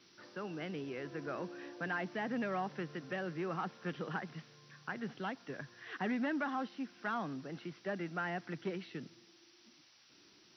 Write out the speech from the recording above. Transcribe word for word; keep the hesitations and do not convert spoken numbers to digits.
So many years ago, when I sat in her office at Bellevue Hospital, I just, I disliked her. I remember how she frowned when she studied my application.